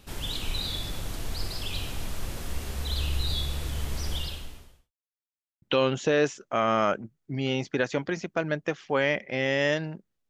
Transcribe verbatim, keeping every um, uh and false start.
Entonces, ah, mi inspiración principalmente fue en